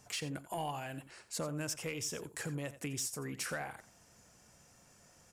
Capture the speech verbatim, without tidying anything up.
action on. So in this case, it would commit these three tracks.